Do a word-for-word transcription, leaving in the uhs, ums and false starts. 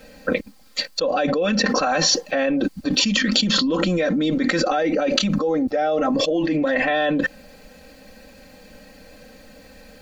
So I go into class and the teacher keeps looking at me because I, I keep going down. I'm holding my hand.